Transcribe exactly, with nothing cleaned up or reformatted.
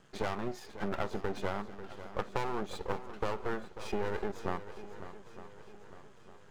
Azerbaijanis and Azerbaijan are followers of Belper Shia Islam.